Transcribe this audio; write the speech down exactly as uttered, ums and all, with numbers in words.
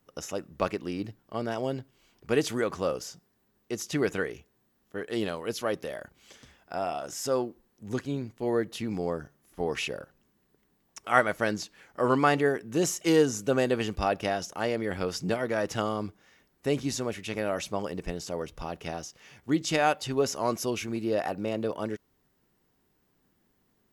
a slight bucket lead on that one, but it's real close. It's two or three. For, you know, it's right there. Uh, so looking forward to more for sure. All right, my friends, a reminder, this is the Mandovision Podcast. I am your host, Nargai Tom. Thank you so much for checking out our small independent Star Wars podcast. Reach out to us on social media at Mando under.